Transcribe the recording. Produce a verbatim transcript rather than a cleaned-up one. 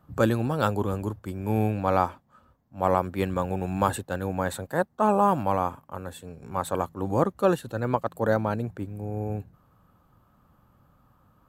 Paling umah nganggur-nganggur bingung, malah malah pian bangun rumah sitane umah sengketa lah, malah ana sing masalah keluarga lah sitane makat Korea maning bingung.